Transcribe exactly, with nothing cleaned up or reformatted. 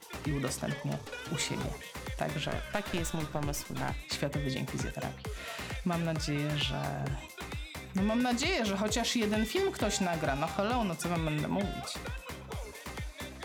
i udostępnię u siebie. Także taki jest mój pomysł na Światowy Dzień Fizjoterapii. Mam nadzieję, że... No mam nadzieję, że chociaż jeden film ktoś nagra. No hello, no co wam będę mówić?